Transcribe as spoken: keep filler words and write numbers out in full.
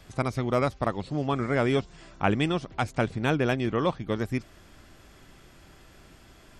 están aseguradas para consumo humano y regadíos al menos hasta el final del año hidrológico, es decir,